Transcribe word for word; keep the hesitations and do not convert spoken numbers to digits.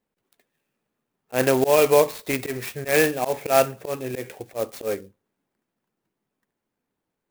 Eine Wallbox dient dem schnellen Aufladen von Elektrofahrzeugen.